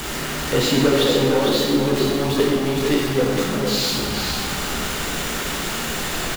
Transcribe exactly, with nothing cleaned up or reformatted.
And she loves, she loves, she loves, she loves, she loves, she loves, she loves,